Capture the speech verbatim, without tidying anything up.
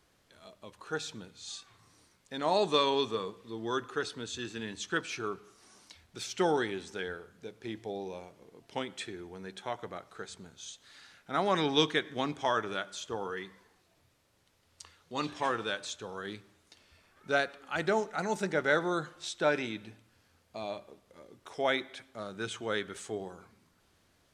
of Christmas. And although the, the word Christmas isn't in Scripture, the story is there that people uh, point to when they talk about Christmas. And I want to look at one part of that story, one part of that story that I don't, I don't think I've ever studied uh, quite uh, this way before.